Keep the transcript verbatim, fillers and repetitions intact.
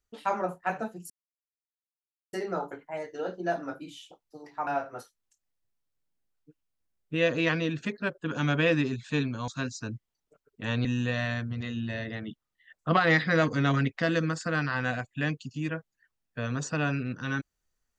الحمرا حتى في السينما وفي الحياة دلوقتي لا مفيش خطوط حمراء مثلا. هي يعني الفكرة بتبقى مبادئ الفيلم أو مسلسل. يعني ال من ال يعني طبعا يعني احنا لو لو هنتكلم مثلا عن أفلام كتيرة، فمثلا أنا